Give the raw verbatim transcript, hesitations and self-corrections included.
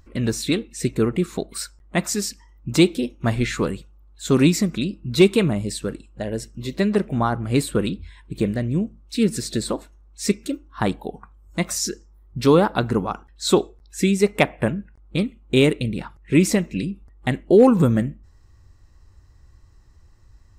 Industrial Security Force. Next is J K Maheshwari. So recently, J K Maheshwari, that is Jitendra Kumar Maheshwari, became the new Chief Justice of Sikkim High Court. Next, Joya Agrawal. So she is a captain in Air India. Recently, an old woman